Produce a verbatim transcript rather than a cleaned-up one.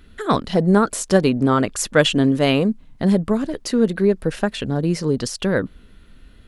Count had not studied non-expression in vain, and had brought it to a degree of perfection not easily disturbed.